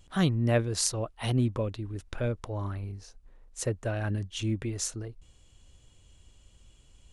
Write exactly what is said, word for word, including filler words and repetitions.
"I never saw anybody with purple eyes," said Diana dubiously.